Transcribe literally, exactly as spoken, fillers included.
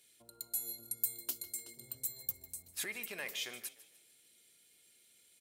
three D connection.